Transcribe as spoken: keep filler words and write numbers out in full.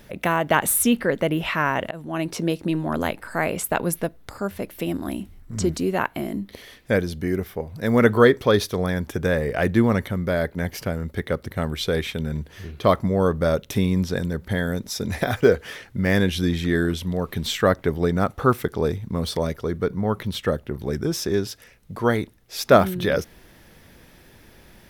God, that secret that he had of wanting to make me more like Christ, that was the perfect family to do that in. That is beautiful. And what a great place to land today. I do want to come back next time and pick up the conversation and mm. talk more about teens and their parents and how to manage these years more constructively, not perfectly, most likely, but more constructively. This is great stuff, mm. Jess.